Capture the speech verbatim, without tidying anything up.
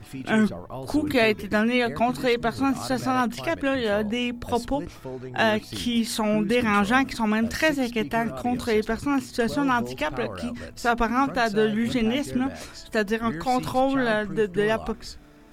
Un coup qui a été donné contre les personnes en situation de handicap, là, il y a des propos euh, qui sont dérangeants, qui sont même très inquiétants contre les personnes en situation de handicap, là, qui s'apparentent à de l'eugénisme, là, c'est-à-dire un contrôle de, de la population.